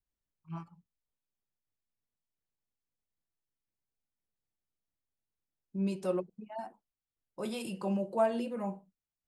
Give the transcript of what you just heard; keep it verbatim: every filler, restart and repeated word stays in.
Ajá. Mitología. Oye, ¿y como cuál libro?